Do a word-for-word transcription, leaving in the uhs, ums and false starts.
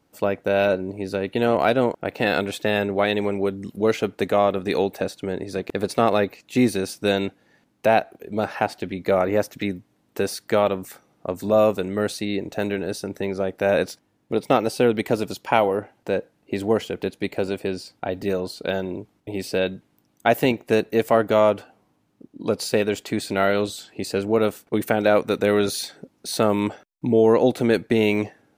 like that, and he's like, you know, I don't, I can't understand why anyone would worship the God of the Old Testament. He's like, if it's not like Jesus, then that has to be God. He has to be this God of, of love and mercy and tenderness and things like that. It's, but it's not necessarily because of his power that he's worshipped. It's because of his ideals. And he said, I think that if our God, let's say there's two scenarios. He says, what if we found out that there was some more ultimate being